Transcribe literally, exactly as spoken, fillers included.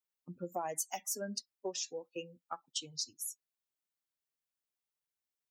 and provides excellent bushwalking opportunities.